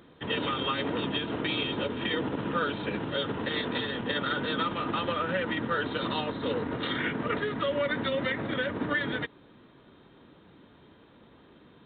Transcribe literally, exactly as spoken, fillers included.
in my life was just being a pure person, and and, and, I, and I'm, a, I'm a heavy person also. I just don't want to go back to that prison.